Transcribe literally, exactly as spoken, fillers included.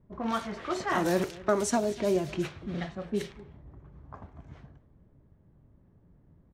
¿Cómo haces cosas? A ver, vamos a ver qué hay aquí. Mira, Sofía.